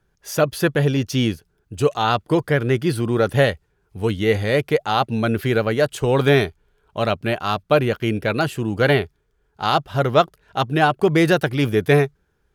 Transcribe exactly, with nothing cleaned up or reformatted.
سب سے پہلی چیز جو آپ کو کرنے کی ضرورت ہے وہ یہ ہے کہ آپ منفی رویہ چھوڑ دیں اور اپنے آپ پر یقین کرنا شروع کریں۔ آپ ہر وقت اپنے آپ کو بے جا تکلیف دیتے ہیں۔